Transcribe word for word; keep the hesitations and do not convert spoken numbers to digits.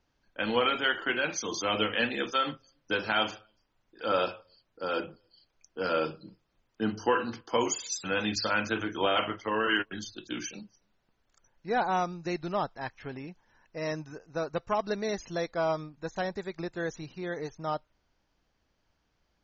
And what are their credentials? Are there any of them that have uh, uh, uh, important posts in any scientific laboratory or institution? Yeah, um, they do not, actually. And the the problem is, like, um, the scientific literacy here is not